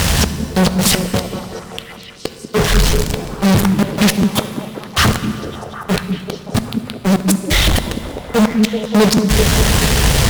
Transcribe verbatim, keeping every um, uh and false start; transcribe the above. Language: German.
Mit